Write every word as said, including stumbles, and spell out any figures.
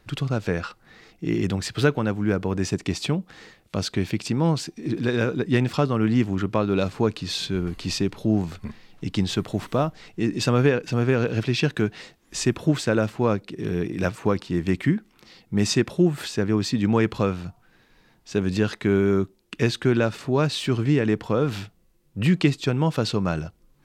toute autre affaire. Et donc, c'est pour ça qu'on a voulu aborder cette question, parce qu'effectivement, il y a une phrase dans le livre où je parle de la foi qui, se, qui s'éprouve et qui ne se prouve pas. Et, et ça m'avait, ça m'avait réfléchir que s'éprouve, c'est à la fois euh, la foi qui est vécue, mais s'éprouve, ça vient aussi du mot épreuve. Ça veut dire que, est-ce que la foi survit à l'épreuve du questionnement face au mal ?